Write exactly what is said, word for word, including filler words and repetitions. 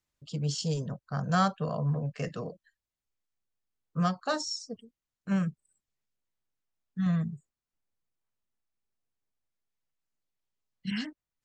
厳しいのかなとは思うけど、任せる。うん、うん。